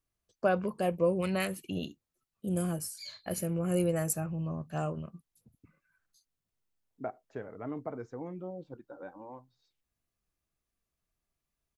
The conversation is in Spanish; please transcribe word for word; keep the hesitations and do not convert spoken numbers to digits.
Puedes buscar vos unas y, y nos ha- hacemos adivinanzas uno cada uno. Va, chévere, dame un par de segundos. Ahorita veamos.